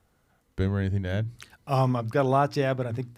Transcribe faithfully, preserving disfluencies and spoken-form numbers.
Ben, anything to add? Um, I've got a lot to add, but I think